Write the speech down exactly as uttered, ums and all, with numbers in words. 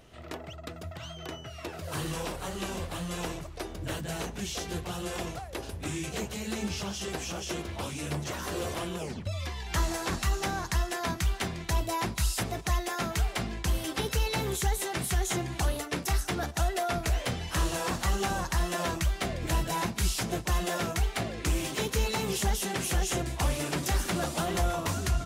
Alo, alo, alo, neden pişti balo? Uyga keling shoshib shoshib, oyim jahli alo. Alo, alo, alo, neden pişti balo? Uyga keling shoshib shoshib, oyim jahli alo. Alo, alo, alo, neden pişti balo? Uyga keling shoshib shoshib, oyim jahli alo.